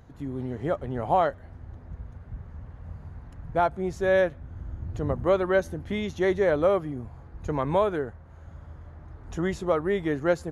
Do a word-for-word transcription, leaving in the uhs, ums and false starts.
with you in your in your heart. That being said, to my brother, rest in peace. J J, I love you. To my mother, Teresa Rodriguez, rest in